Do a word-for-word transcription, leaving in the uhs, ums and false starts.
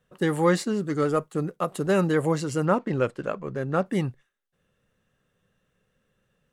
their voices, because up to up to then their voices are not being lifted up, or they're not being